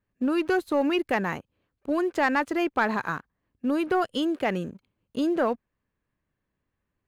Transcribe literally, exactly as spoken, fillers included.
ᱱᱩᱭ ᱫᱚ ᱥᱚᱢᱤᱨ ᱠᱟᱱᱟᱭ, ᱯᱩᱱ ᱪᱟᱱᱟᱪ ᱨᱮᱭ ᱯᱟᱲᱦᱟᱜᱼᱟ᱾ ᱱᱩᱭ ᱫᱚ ᱤᱧ ᱠᱟᱹᱱᱟᱹᱧ᱾ ᱤᱧ ᱫᱚ